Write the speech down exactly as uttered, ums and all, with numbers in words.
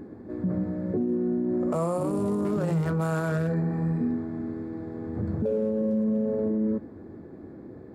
Oh, am I